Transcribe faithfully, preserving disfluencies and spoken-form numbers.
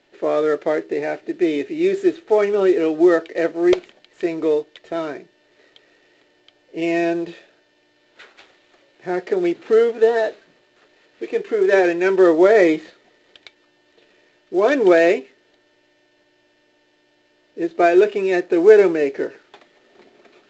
farther apart they have to be. If you use this formula, it'll work every single time. And how can we prove that? We can prove that a number of ways. One way is by looking at the Widowmaker.